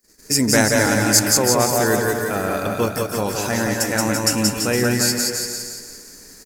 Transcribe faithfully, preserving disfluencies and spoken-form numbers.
Background. He's co-authored uh, a book called Hiring Talent Team Players.